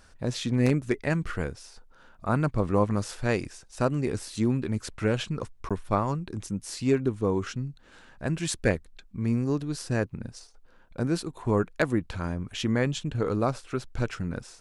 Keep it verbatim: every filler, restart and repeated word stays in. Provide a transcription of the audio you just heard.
As she named the Empress, Anna Pavlovna's face suddenly assumed an expression of profound and sincere devotion and respect mingled with sadness, and this occurred every time she mentioned her illustrious patroness,